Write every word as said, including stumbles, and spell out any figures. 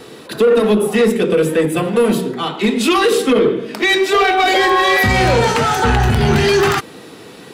Кто это вот здесь, который стоит за мной? Что ли? А, Enjoy, что ли? Enjoy победил!